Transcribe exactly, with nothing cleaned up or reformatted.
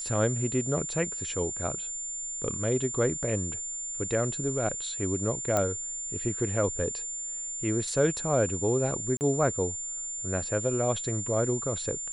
time he did not take the short-cut, but made a great bend, for down to the rats he would not go if he could help it. He was so tired of all that wiggle-waggle and that everlasting bridal gossip